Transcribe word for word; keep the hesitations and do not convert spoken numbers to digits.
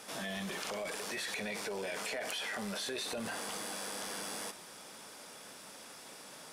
And if I disconnect all our caps from the system,